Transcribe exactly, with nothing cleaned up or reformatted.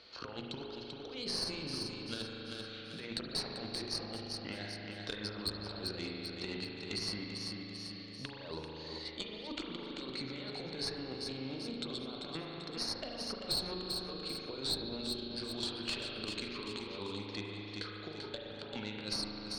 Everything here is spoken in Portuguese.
Pronto, e se, né, dentro dessa competição, né, três anos atrás aí, teve esse, esse, esse duelo. E outro duelo que vem acontecendo em muitos mata-matas é o próximo duelo, que foi o segundo jogo sorteado, que foi o duelo entre Palmeiras